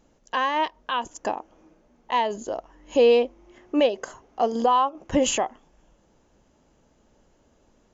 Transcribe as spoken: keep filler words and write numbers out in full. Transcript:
I asked as he made a long picture.